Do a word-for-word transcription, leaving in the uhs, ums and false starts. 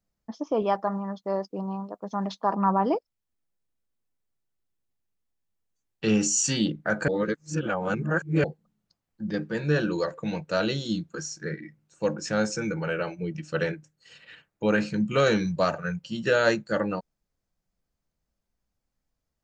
No sé si allá también ustedes tienen lo que son los carnavales. Eh, sí, acá se la van rápido. Depende del lugar como tal y pues eh, for- se hacen de manera muy diferente. Por ejemplo, en Barranquilla hay carnaval